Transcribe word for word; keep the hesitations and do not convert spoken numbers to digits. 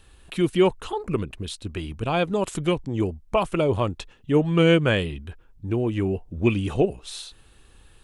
Thank you for your compliment, Mister B, but I have not forgotten your buffalo hunt, your mermaid, nor your woolly horse.